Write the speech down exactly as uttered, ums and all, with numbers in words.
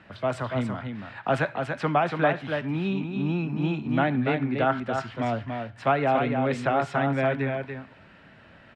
was auch immer. Also, also zum Beispiel hätte ich nie, nie, nie in meinem Leben gedacht, dass ich mal zwei Jahre in den U S A sein werde.